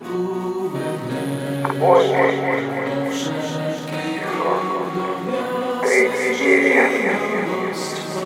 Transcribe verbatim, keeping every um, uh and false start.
восемь, третья серия.